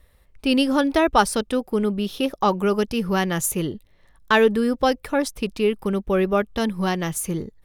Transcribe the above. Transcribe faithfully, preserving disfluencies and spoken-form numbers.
তিনি ঘণ্টাৰ পাছতো কোনো বিশেষ অগ্ৰগতি হোৱা নাছিল আৰু দুয়োপক্ষৰ স্থিতিৰ কোনো পৰিৱৰ্তন হোৱা নাছিল।